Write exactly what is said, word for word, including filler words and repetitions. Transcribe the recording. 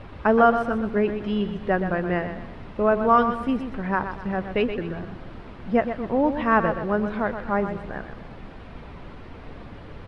I love some great deeds done by men, though I've long ceased perhaps to have faith in them. Yet from old habit one's heart prizes them.